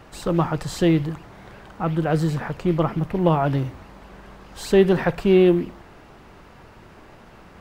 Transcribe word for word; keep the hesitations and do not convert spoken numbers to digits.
سماحة السيد عبد العزيز الحكيم رحمة الله عليه. السيد الحكيم